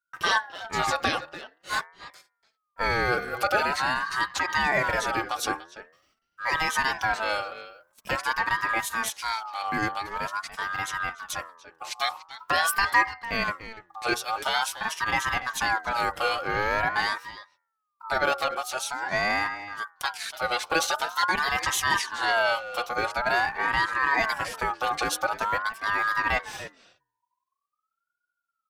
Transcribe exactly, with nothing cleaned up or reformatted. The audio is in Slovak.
Uh, toto je niečo, čo ty nerozumiem moci. A nerozumiem to, že v každej dobrej domácnosti máme jednu dôležitú nerozumiem moci. Vždy, to je istota? Tiež a tiež proste nerozumiem moci úplne po Romeo. Dobre, tam moc času, tak to máš presne tak výborne načasuješ, že toto vieš dobre urobiť, nemáš ten čas, pero tak jedno chvíľu, dobre.